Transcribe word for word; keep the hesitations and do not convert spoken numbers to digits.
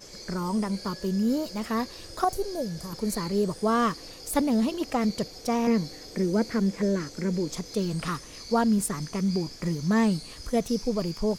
ร้องดังต่อไปนี้นะคะข้อที่หนึ่งค่ะคุณสารีบอกว่าเสนอให้มีการจดแจ้งหรือว่าทำฉลากระบุชัดเจนค่ะว่ามีสารกันบูดหรือไม่เพื่อที่ผู้บริโภค